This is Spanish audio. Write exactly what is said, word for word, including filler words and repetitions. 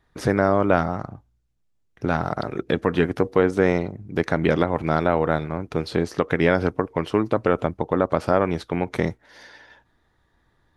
el Senado la, la, el proyecto pues de, de cambiar la jornada laboral, ¿no? Entonces lo querían hacer por consulta, pero tampoco la pasaron y es como que